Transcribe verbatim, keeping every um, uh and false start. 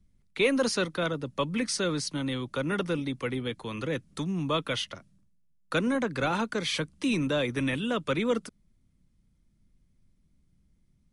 ಕೇಂದ್ರ ಸರ್ಕಾರದ ಪಬ್ಲಿಕ್ ಸರ್ವಿಸ್ನ ನೀವು ಕನ್ನಡದಲ್ಲಿ ಪಡಿಬೇಕು ಅಂದ್ರೆ ತುಂಬಾ ಕಷ್ಟ. ಕನ್ನಡ ಗ್ರಾಹಕರ ಶಕ್ತಿಯಿಂದ ಇದನ್ನೆಲ್ಲ ಪರಿವರ್ತ